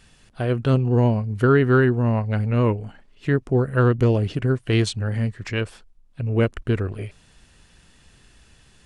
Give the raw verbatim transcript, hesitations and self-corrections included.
I have done wrong, very, very wrong, I know." Here poor Arabella hid her face in her handkerchief and wept bitterly.